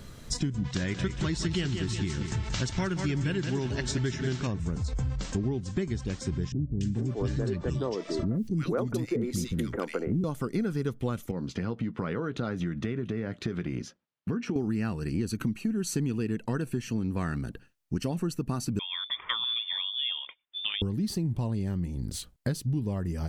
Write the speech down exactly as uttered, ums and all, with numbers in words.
Student Day took place again this year as part of the Embedded World Exhibition and Conference, the world's biggest exhibition for embedded technology. Welcome, Welcome to A B C Company. We offer innovative platforms to help you prioritize your day-to-day activities. Virtual reality is a computer-simulated artificial environment which offers the possibility of releasing polyamines, S. boulardii,